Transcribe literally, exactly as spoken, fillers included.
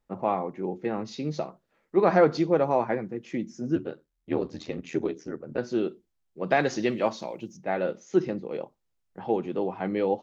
的话，我觉得我非常欣赏。如果还有机会的话，我还想再去一次日本，因为我之前去过一次日本，但是我待的时间比较少，就只待了四天左右。然后我觉得我还没有